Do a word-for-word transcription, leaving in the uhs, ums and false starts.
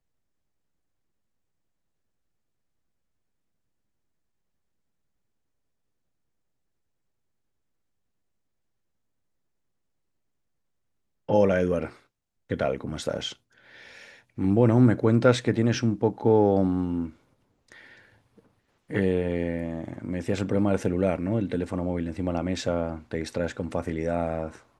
Hola Eduard, ¿qué tal? ¿Cómo estás? Bueno, me cuentas que tienes un poco, mm, eh, me decías el problema del celular, ¿no? El teléfono móvil encima de la mesa, te distraes con facilidad.